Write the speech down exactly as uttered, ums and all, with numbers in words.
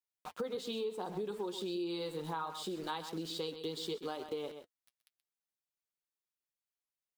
pretty she is, how beautiful she is, and how she nicely shaped and shit like that.